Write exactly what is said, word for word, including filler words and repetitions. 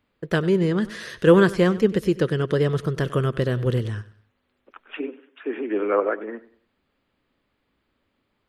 también y demás. Pero bueno, hacía un tiempecito que no podíamos contar con ópera en Burela. Sí, sí, sí, que la verdad que